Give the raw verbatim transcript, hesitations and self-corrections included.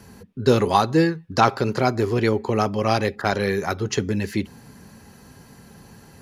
dă roade, dacă într-adevăr e o colaborare care aduce beneficii.